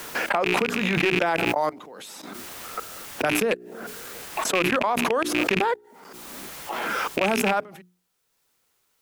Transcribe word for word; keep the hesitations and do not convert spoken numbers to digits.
how quickly you get back on course. That's it. So if you're off course, get back. What has to happen for you?